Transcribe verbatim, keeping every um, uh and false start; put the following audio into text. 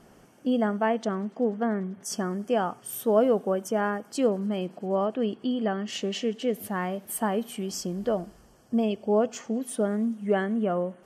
伊朗外长顾问强调，所有国家就美国对伊朗实施制裁采取行动。美国储存原油